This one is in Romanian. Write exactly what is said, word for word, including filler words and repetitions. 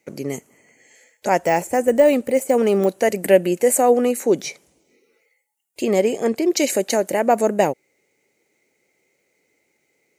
ordine. Toate astea îți dădeau impresia unei mutări grăbite sau unei fugi. Tinerii, în timp ce își făceau treaba, vorbeau.